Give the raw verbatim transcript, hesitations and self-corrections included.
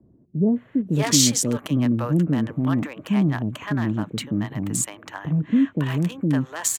Yes, she's looking at both men and wondering, can I, can I love two men at the same time? But I think the less